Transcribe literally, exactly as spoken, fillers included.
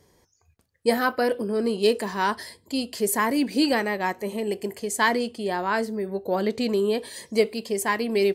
यहाँ पर उन्होंने ये कहा कि खेसारी भी गाना गाते हैं लेकिन खेसारी की आवाज़ में वो क्वालिटी नहीं है, जबकि खेसारी मेरे